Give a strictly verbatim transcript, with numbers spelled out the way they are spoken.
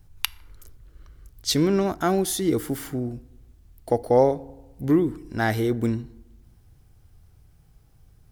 Kyim no ahosuo yɛ fufuw, kɔkɔɔ, blue na ahabun.